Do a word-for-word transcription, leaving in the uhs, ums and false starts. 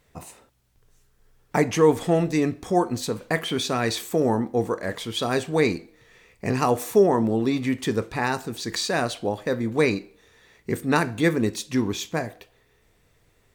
I drove home the importance of exercise form over exercise weight, and how form will lead you to the path of success while heavy weight, if not given its due respect,